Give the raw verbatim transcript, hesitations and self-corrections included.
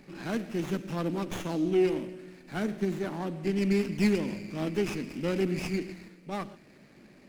Herkese parmak sallıyor. Herkese haddini bil diyor. Kardeşim böyle bir şey. Bak